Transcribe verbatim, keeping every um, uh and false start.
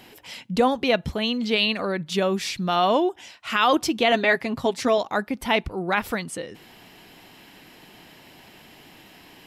Don't be a plain Jane or a Joe Schmo. How to get American cultural archetype references.